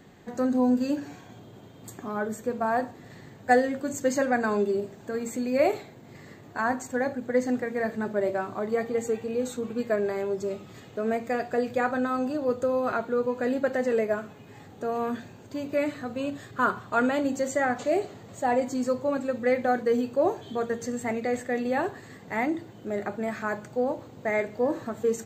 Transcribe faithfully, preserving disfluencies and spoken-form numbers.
बर्तन धोऊंगी और उसके बाद कल कुछ स्पेशल बनाऊंगी, तो इसलिए आज थोड़ा प्रिपरेशन करके रखना पड़ेगा। और रिया की रसोई के लिए शूट भी करना है मुझे, तो मैं कल क्या बनाऊंगी वो तो आप लोगों को कल ही पता चलेगा। तो ठीक है अभी। हाँ, और मैं नीचे से आके सारी चीज़ों को मतलब ब्रेड और दही को बहुत अच्छे से सैनिटाइज कर लिया एंड मैं अपने हाथ को, पैर को और फेस